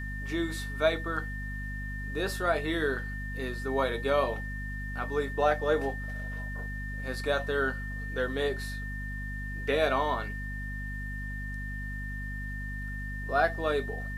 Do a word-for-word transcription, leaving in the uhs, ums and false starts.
juice, vapor, this right here is the way to go. I believe Black Label has got their their mix dead on. Black Label.